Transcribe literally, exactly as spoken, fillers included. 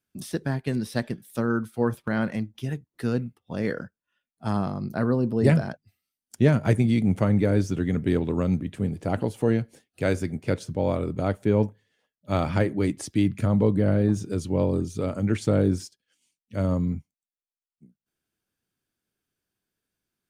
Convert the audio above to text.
sit back in the second, third, fourth round and get a good player. Um, I really believe yeah. that. Yeah, I think you can find guys that are going to be able to run between the tackles for you, guys that can catch the ball out of the backfield, uh, height, weight, speed combo guys, as well as uh, undersized. Um,